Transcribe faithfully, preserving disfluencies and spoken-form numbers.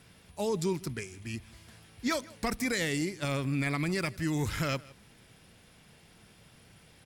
Adult Baby. Io partirei uh, nella maniera più uh,